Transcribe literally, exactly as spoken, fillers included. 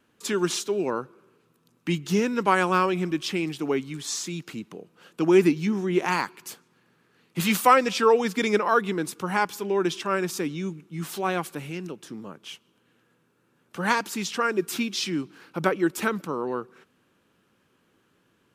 to restore, begin by allowing him to change the way you see people, the way that you react. If you find that you're always getting in arguments, perhaps the Lord is trying to say you, you fly off the handle too much. Perhaps he's trying to teach you about your temper, or